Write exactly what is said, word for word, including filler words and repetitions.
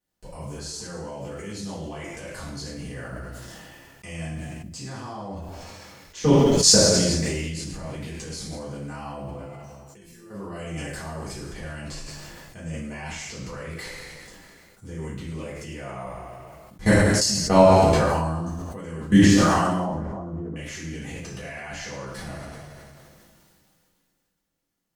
of this stairwell, there is no light that comes in here. And do you know how children of the seventies and eighties would probably get this more than now, but if you're ever riding in a car with your parent and they mash the brake, they would do like the uh, parent seatbelt with their arm, or they would reach their arm over to make sure you didn't hit the dash or kind of